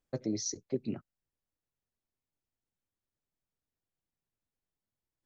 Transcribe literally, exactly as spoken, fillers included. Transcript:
دلوقتي مش سكتنا.